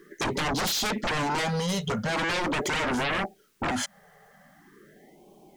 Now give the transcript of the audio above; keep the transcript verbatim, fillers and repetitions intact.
est un disciple et un ami de Bernard de Clairvaux,